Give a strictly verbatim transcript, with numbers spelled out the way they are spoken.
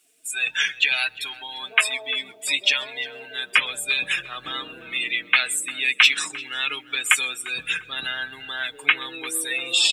که حتی با آنتی بیوتیک هم میمونه تازه، هممون میریم بستی یکی خونه رو بسازه. من هنو محکومم واسه این